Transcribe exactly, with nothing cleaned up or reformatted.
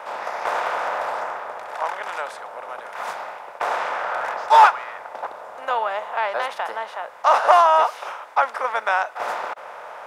I'm gonna no scope. What am I doing? What? No way. Alright, nice shot, nice shot. Oh, I'm clipping that.